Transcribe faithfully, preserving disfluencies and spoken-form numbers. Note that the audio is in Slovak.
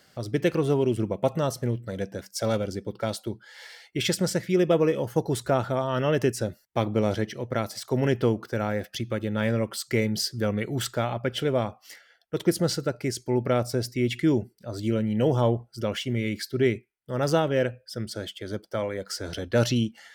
A zbytek rozhovoru zhruba patnáct minut najdete v celé verzi podcastu. Ještě jsme se chvíli bavili o fokuskách a analytice. Pak byla řeč o práci s komunitou, která je v případě Nine Rocks Games velmi úzká a pečlivá. Dotkli jsme se taky spolupráce s T H Q a sdílení know-how s dalšími jejich studii. No a na závěr jsem se ještě zeptal, jak se hře daří